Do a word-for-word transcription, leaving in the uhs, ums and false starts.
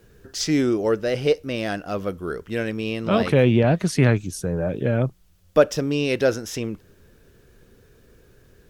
two or the hitman of a group. You know what I mean? Like, okay, yeah, I can see how you say that. Yeah, but to me, it doesn't seem